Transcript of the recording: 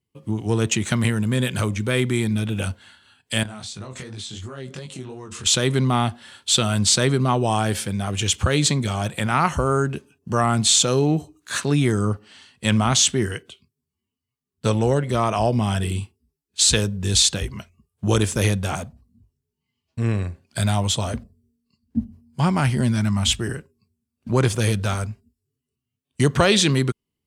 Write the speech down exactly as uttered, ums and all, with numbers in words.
we'll let you come here in a minute and hold your baby and da da da. And I said, okay, this is great. Thank you, Lord, for saving my son, saving my wife. And I was just praising God. And I heard, Brian, so clear in my spirit, the Lord God Almighty said this statement: what if they had died? Mm. And I was like, why am I hearing that in my spirit? What if they had died? You're praising me because